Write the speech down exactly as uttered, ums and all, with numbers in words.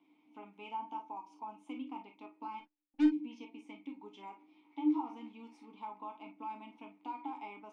From Vedanta Foxconn Semiconductor plant, B J P sent to Gujarat, ten thousand youths would have got employment from Tata Airbus